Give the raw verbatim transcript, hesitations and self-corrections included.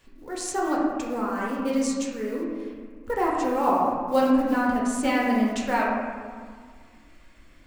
were somewhat dry, it is true, but after all, one could not have salmon and trout